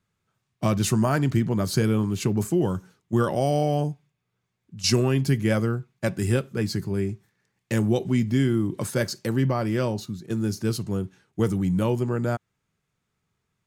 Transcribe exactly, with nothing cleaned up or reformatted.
Uh, just reminding people, and I've said it on the show before, we're all joined together at the hip, basically, and what we do affects everybody else who's in this discipline, whether we know them or not.